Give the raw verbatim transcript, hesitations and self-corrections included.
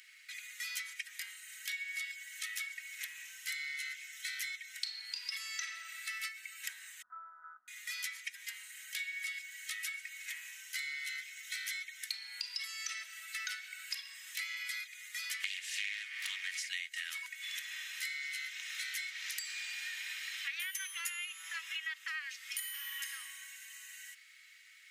Later. Ayan na guys, ang kinasal.